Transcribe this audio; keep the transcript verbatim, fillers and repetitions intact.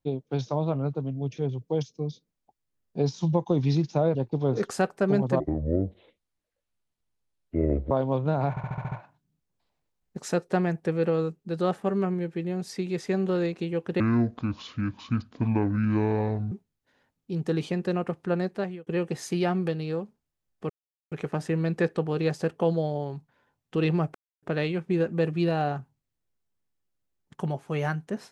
que pues estamos hablando también mucho de supuestos. Es un poco difícil saber, ya que pues como Exactamente, sabemos, no sabemos nada. exactamente, pero de todas formas mi opinión sigue siendo de que yo creo creo que sí existe la vida. inteligente en otros planetas, yo creo que sí han venido, por- porque fácilmente esto podría ser como turismo para ellos, vida- ver vida como fue antes.